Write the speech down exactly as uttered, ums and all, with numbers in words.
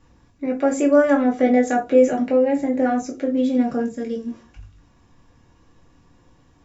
Where possible, young offenders are placed on programs centred on supervision and counselling.